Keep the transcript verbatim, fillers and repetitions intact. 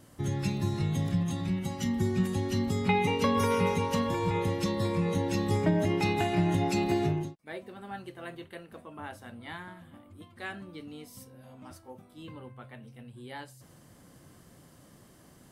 Baik teman-teman, kita lanjutkan ke pembahasannya. Ikan jenis uh, maskoki merupakan ikan hias